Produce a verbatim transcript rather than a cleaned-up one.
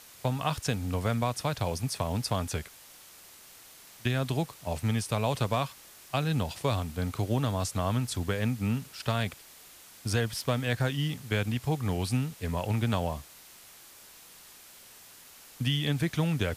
vom achtzehnten November zweitausendzweiundzwanzig. Der Druck auf Minister Lauterbach, alle noch vorhandenen Corona-Maßnahmen zu beenden, steigt. Selbst beim R K I werden die Prognosen immer ungenauer. Die Entwicklung der